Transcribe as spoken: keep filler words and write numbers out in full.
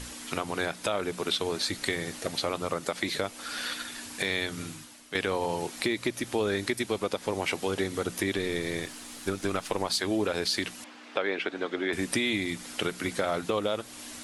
es una moneda estable, por eso vos decís que estamos hablando de renta fija. Eh, pero, ¿qué, qué tipo de, ¿en qué tipo de plataforma yo podría invertir eh, de, de una forma segura? Es decir, está bien, yo entiendo que el U S D T replica al dólar,